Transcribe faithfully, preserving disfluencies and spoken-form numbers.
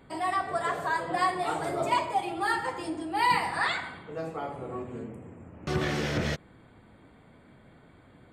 कन्नड़ पूरा खानदान ने बच्चे तेरी माँ का दिन तुम्हें हाँ?